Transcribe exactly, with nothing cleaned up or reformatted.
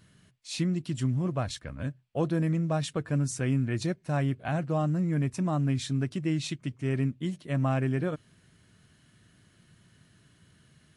Şimdiki Cumhurbaşkanı, o dönemin Başbakanı Sayın Recep Tayyip Erdoğan'ın yönetim anlayışındaki değişikliklerin ilk emareleri